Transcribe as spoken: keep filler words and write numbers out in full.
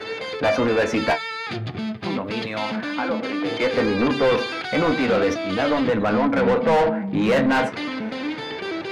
Las universidades un dominio a los treinta y siete minutos en un tiro de esquina donde el balón rebotó y Ednas